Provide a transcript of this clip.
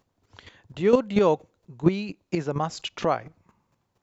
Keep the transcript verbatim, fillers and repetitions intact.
Deodeok Gui is a must try.